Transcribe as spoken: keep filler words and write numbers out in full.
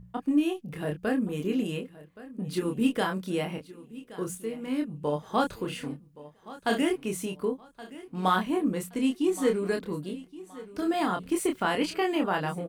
अपने घर पर मेरे लिए जो भी काम किया है उससे मैं बहुत खुश हूँ। अगर किसी को माहिर मिस्त्री की जरूरत होगी तो मैं आपकी सिफारिश करने वाला हूँ।